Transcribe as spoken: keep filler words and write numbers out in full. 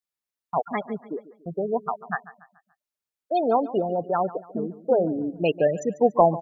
好看一点，你觉得好看，因为你用别人的标准，对于每个人是不公平